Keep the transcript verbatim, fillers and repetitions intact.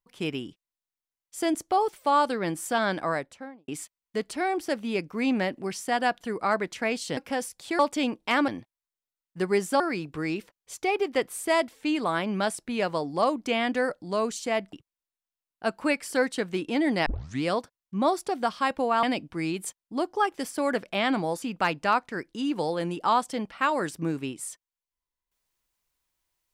Kitty. Since both father and son are attorneys, the terms of the agreement were set up through arbitration because consulting Ammon. The Missouri brief stated that said feline must be of a low dander, low shed. A quick search of the internet revealed most of the hypoallergenic breeds look like the sort of animals seen by Doctor Evil in the Austin Powers movies.